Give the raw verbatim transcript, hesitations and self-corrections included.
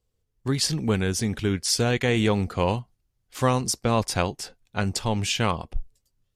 Recent winners include Sergei Yonkor, Franz Bartelt and Tom Sharp.